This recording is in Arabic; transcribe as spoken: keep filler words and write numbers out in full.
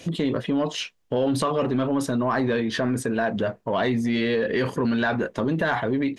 ممكن يبقى في ماتش هو مصغر دماغه مثلا ان هو عايز يشمس اللاعب ده، هو عايز ي- يخرم اللاعب ده. طب انت يا حبيبي